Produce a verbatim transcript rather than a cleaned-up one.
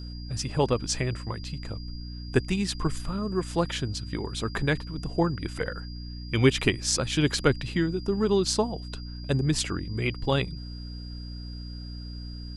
as he held up his hand for my teacup, that these profound reflections of yours are connected with the Hornby affair, in which case I should expect to hear that the riddle is solved and the mystery made plain.